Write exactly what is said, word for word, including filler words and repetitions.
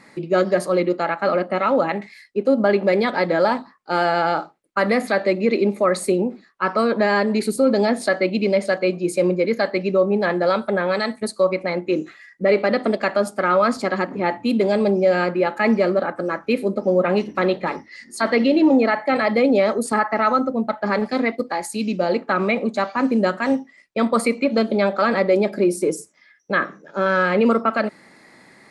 digagas oleh diutarakan oleh Terawan itu paling banyak adalah uh, pada strategi reinforcing atau dan disusul dengan strategi deny strategis yang menjadi strategi dominan dalam penanganan virus covid sembilan belas daripada pendekatan terawan secara hati-hati dengan menyediakan jalur alternatif untuk mengurangi kepanikan. Strategi ini menyiratkan adanya usaha Terawan untuk mempertahankan reputasi di balik tameng ucapan tindakan yang positif dan penyangkalan adanya krisis. Nah, uh, ini merupakan